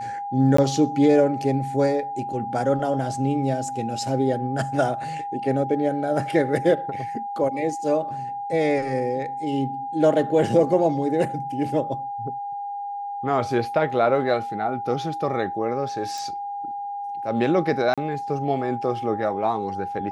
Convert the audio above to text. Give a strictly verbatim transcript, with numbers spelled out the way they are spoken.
No supieron quién fue y culparon a unas niñas que no sabían nada y que no tenían nada que ver con eso. Eh, y lo recuerdo como muy divertido. No, sí está claro que al final todos estos recuerdos es también lo que te dan estos momentos, lo que hablábamos de felicidad.